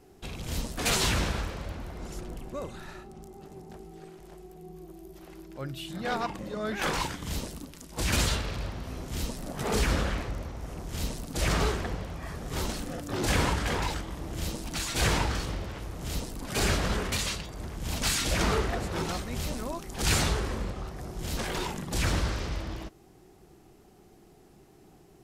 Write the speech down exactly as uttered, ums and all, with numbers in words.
Und hier habt ihr euch... Hast du noch nicht genug?